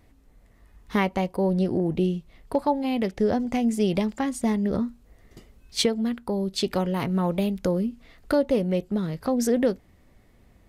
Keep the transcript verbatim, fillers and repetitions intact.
Hai tay cô như ù đi, cô không nghe được thứ âm thanh gì đang phát ra nữa. Trước mắt cô chỉ còn lại màu đen tối, cơ thể mệt mỏi không giữ được.